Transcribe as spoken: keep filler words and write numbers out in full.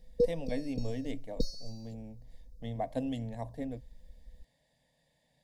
thêm một cái gì mới để kiểu mình mình bản thân mình học thêm được.